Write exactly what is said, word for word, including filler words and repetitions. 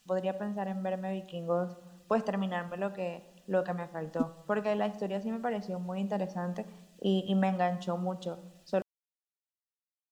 podría pensar en verme Vikingos, pues terminarme lo que, lo que me faltó, porque la historia sí me pareció muy interesante y, y me enganchó mucho. Solo